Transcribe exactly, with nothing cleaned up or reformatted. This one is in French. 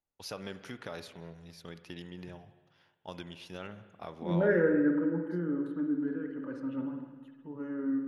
concerne même plus car ils sont, ils ont été éliminés en, en demi-finale. À voir. Ouais, euh, il n'y a vraiment que Ousmane Dembélé avec le Paris Saint-Germain qui pourrait. euh,